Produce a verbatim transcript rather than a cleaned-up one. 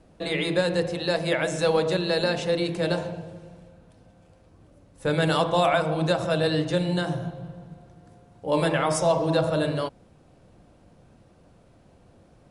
لعبادة الله عز وجل لا شريك له، فمن أطاعه دخل الجنة ومن عصاه دخل النار.